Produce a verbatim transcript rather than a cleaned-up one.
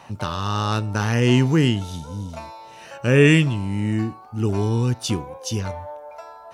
答乃未已，儿女罗九江。